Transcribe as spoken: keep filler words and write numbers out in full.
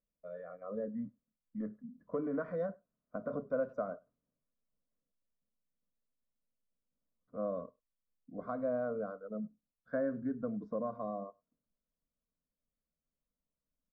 يعني العمليه دي لكل ناحيه هتاخد ثلاث ساعات. اه. وحاجه يعني انا خايف جدا بصراحه.